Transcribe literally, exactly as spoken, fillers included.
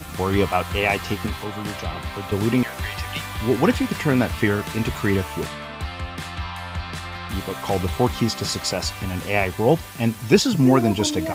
worry about A I taking over your job or diluting your creativity. What if you could turn that fear into creative fuel? The book called The Four Keys to Success in an A I World. And this is more than just a guide.